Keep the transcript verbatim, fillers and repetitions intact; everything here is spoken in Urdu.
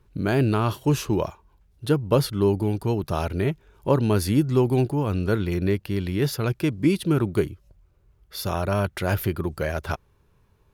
میں ناخوش ہوا جب بس لوگوں کو اتارنے اور مزید لوگوں کو اندر لینے کے لیے سڑک کے بیچ میں رک گئی۔ سارا ٹریفک رک گیا تھا۔